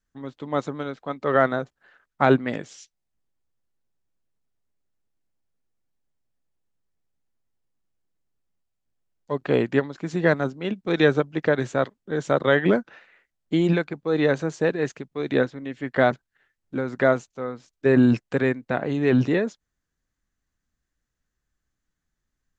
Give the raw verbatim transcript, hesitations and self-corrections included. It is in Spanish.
¿Cómo es tú más o menos cuánto ganas al mes? Ok, digamos que si ganas mil, podrías aplicar esa, esa regla y lo que podrías hacer es que podrías unificar los gastos del treinta y del diez.